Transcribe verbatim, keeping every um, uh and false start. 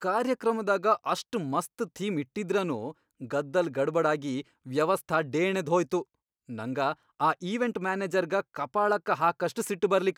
ಕಾರ್ಯಕ್ರಮದಾಗ ಅಷ್ಟ್ ಮಸ್ತ್ ಥೀಮ್ ಇಟ್ಟಿದ್ರನೂ ಗದ್ದಲ್ ಗಡಬಡಾಗಿ ವ್ಯವಸ್ಥಾ ಡೇಣೆದ್ಹೋಯ್ತು, ನಂಗ ಆ ಈವೆಂಟ್ ಮ್ಯಾನೆಜರ್ಗ ಕಪಾಳಕ್ಕ ಹಾಕಷ್ಟ್ ಸಿಟ್ ಬರ್ಲಿಕತ್ತು.